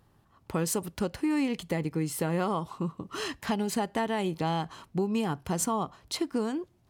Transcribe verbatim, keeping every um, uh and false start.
벌써부터 토요일 기다리고 있어요. 간호사 딸아이가 몸이 아파서 최근